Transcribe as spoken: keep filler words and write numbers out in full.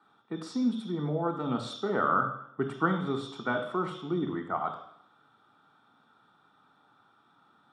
It seems to be more than a spare, which brings us to that first lead we got.